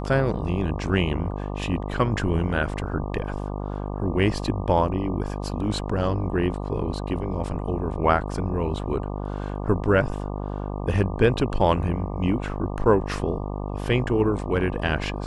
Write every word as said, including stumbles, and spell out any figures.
Silently, in a dream, she had come to him after her death, her wasted body with its loose brown grave clothes giving off an odor of wax and rosewood, her breath that had bent upon him, mute, reproachful, a faint odor of wetted ashes.